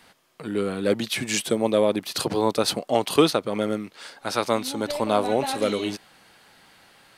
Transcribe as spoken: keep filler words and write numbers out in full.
l'habitude justement d'avoir des petites représentations entre eux. Ça permet même à certains de se mettre en avant, de se valoriser.